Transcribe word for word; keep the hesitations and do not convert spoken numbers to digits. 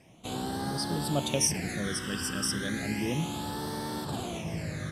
Das will ich mal testen, bevor wir jetzt gleich das erste Rennen angehen.